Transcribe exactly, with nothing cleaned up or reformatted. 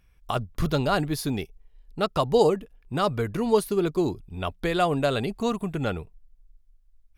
అద్భుతంగా అనిపిస్తుంది! నా కప్బోర్డ్ నా బెడ్రూమ్ వస్తువులకు నప్పేలా ఉండాలని కోరుకుంటున్నాను.